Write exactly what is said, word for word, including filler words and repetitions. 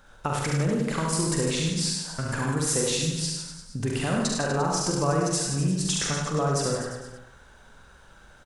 After many consultations and conversations, the Count at last devised means to tranquilize her.